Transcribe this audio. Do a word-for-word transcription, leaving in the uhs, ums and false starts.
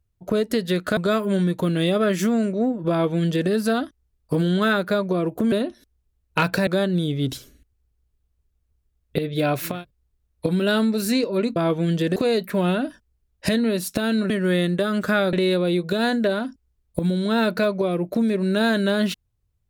kwetegyeka omu mikono y'abajungu ba bungyereza omu mwaka gwa rukumi akaga n'ibiri. Ebyafaayo. Omulambuzi oli ba bungyereza kwetwa Henry Stanley Rwenda Nkaaga areba Uganda omu mwaka gwa rukumi runaana